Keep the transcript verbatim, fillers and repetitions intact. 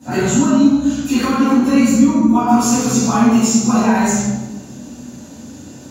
Prédio ali, ficam ali com três mil quatrocentos e quarenta e cinco reais